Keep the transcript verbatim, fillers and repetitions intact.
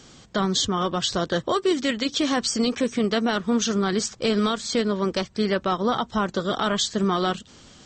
danışmağa başladı. O bildirdi ki, həbsinin kökündə mərhum jurnalist Elmar Hüseynovun qətli ilə bağlı apardığı araşdırmalar